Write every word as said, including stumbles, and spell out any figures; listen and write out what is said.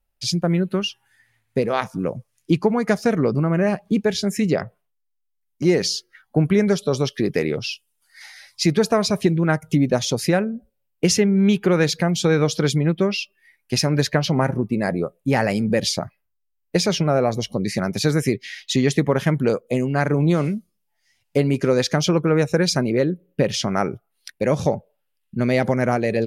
sesenta minutos, pero hazlo. ¿Y cómo hay que hacerlo? De una manera hiper sencilla. Y es cumpliendo estos dos criterios. Si tú estabas haciendo una actividad social, ese micro descanso de dos a tres minutos, que sea un descanso más rutinario y a la inversa. Esa es una de las dos condicionantes. Es decir, si yo estoy, por ejemplo, en una reunión, el microdescanso lo que lo voy a hacer es a nivel personal. Pero ojo, no me voy a poner a leer el